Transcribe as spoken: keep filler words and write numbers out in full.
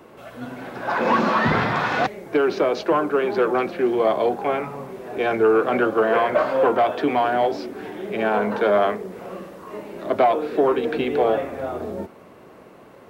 There's uh, storm drains that run through uh, Oakland, and they're underground for about two miles, and uh, about forty people